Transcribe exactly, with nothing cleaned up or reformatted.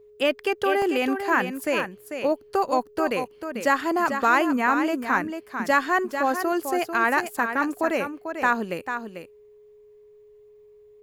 ᱮᱴᱠᱮᱴᱚᱬᱮ ᱞᱮᱱᱠᱷᱟᱱ ᱥᱮ ᱚᱠᱛᱚ ᱚᱠᱛᱚ ᱨᱮ ᱡᱟᱦᱟᱱᱟᱜ ᱵᱟᱭ ᱧᱟᱢ ᱞᱮᱠᱷᱟᱱ ᱡᱟᱦᱟᱱ ᱯᱷᱚᱥᱚᱞ ᱥᱮ ᱟᱲᱟᱜ ᱥᱟᱠᱟᱢ ᱠᱚᱨᱮ ᱛᱟᱦᱞᱮ